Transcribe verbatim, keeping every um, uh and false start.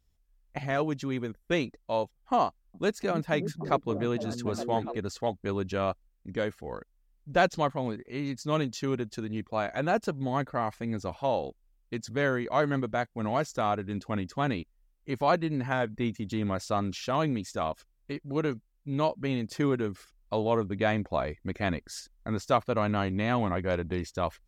how would you even think of, huh, let's go and take a couple of villagers to a swamp, get a swamp villager, and go for it? That's my problem. It's not intuitive to the new player. And that's a Minecraft thing as a whole. It's very, I remember back when I started in twenty twenty, if I didn't have D T G, my son, showing me stuff, it would have not been intuitive, a lot of the gameplay mechanics. And the stuff that I know now when I go to do stuff